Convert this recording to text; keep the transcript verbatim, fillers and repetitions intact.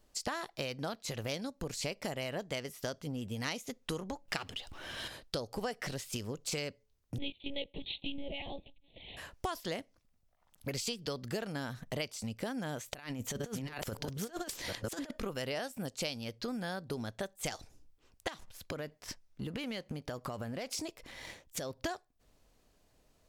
Това е едно червено Porsche Carrera деветстотин и единайсет Turbo Cabrio. Толкова е красиво, че наистина е почти нереално. После реших да отгърна речника на страницата с минарствата, за да проверя значението на думата цел. Да, според любимият ми тълковен речник, целта